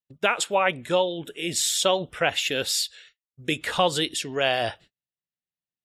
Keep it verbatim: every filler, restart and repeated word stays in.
that's why gold is so precious, because it's rare.